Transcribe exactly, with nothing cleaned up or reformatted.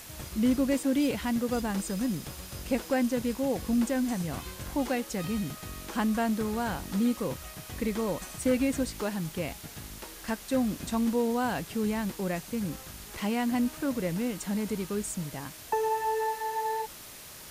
미국의 소리 한국어 방송은 객관적이고 공정하며 포괄적인 한반도와 미국 그리고 세계 소식과 함께 각종 정보와 교양, 오락 등 다양한 프로그램을 전해드리고 있습니다.